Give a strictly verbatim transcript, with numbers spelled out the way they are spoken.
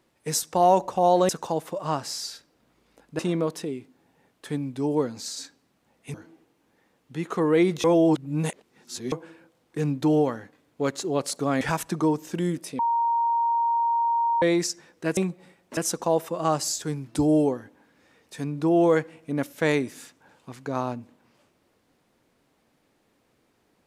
Is Paul calling to call for us, Timothy, to endurance? Be courageous. Endure what's what's going. You have to go through, Timothy. That's that's a call for us to endure, to endure in the faith of God.